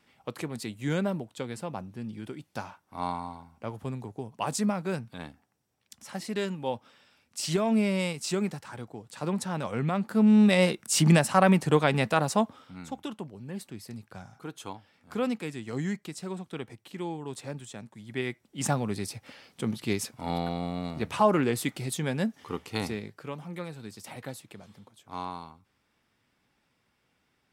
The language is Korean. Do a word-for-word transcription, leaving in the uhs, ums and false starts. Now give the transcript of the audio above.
어떻게 보면 이제 유연한 목적에서 만든 이유도 있다라고 아. 보는 거고 마지막은 네. 사실은 뭐 지형의 지형이 다 다르고 자동차 안에 얼만큼의 집이나 사람이 들어가 있냐에 따라서 음. 속도를 또 못 낼 수도 있으니까. 그렇죠. 그러니까 이제 여유 있게 최고 속도를 백 킬로미터로 제한 두지 않고 이백 이상으로 이제 좀 이렇게 어... 이제 파워를 낼 수 있게 해주면은 그렇게 이제 그런 환경에서도 이제 잘 갈 수 있게 만든 거죠. 아.